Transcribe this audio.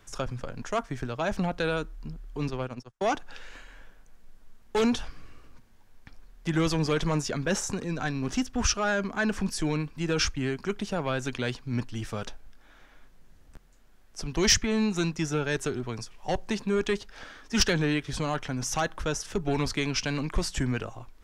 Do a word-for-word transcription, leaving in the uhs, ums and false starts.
Reifen für einen Truck, wie viele Reifen hat der und so weiter und so fort. Und die Lösung sollte man sich am besten in ein Notizbuch schreiben, eine Funktion, die das Spiel glücklicherweise gleich mitliefert. Zum Durchspielen sind diese Rätsel übrigens überhaupt nicht nötig, sie stellen lediglich so eine Art kleine Sidequest für Bonusgegenstände und Kostüme dar.